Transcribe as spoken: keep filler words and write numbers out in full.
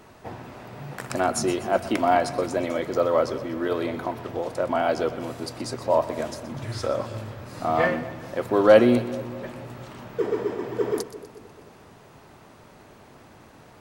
Cannot see. I have to keep my eyes closed anyway, because otherwise it would be really uncomfortable to have my eyes open with this piece of cloth against them. So, um, okay. If we're ready,